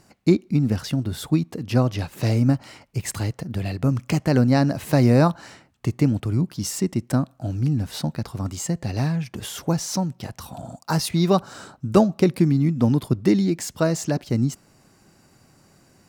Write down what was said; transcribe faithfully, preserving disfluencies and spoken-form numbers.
et une version de Sweet Georgia Fame, extraite de l'album Catalonian Fire, Tété Montoliu qui s'est éteint en mille neuf cent quatre-vingt-dix-sept à l'âge de soixante-quatre ans. À suivre dans quelques minutes dans notre Daily Express, la pianiste